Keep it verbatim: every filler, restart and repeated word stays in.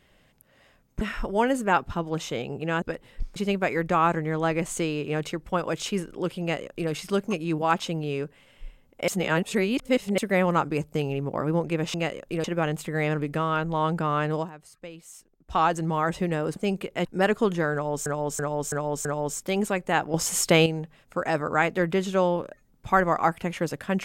One is about publishing, you know, but if you think about your daughter and your legacy, you know, to your point, what she's looking at, you know, she's looking at you, watching you. It's I'm sure if Instagram will not be a thing anymore. We won't give a shit, you know, shit about Instagram. It'll be gone, long gone. We'll have space pods in Mars. Who knows? I think medical journals, journals, journals, journals, journals, things like that will sustain forever, right? They're digital part of our architecture as a country.